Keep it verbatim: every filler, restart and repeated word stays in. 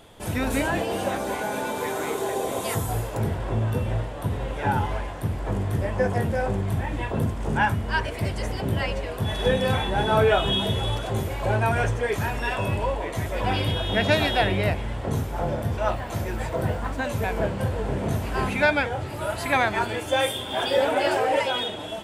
Excuse me? Yeah. Center, center. Ma'am. Uh, if you could just look right here. Yeah, now you're. Yeah, now you're straight. Ma'am, ma'am. Yes, sir, is there? Yeah. Sir, Shiga ma'am. Shiga ma'am.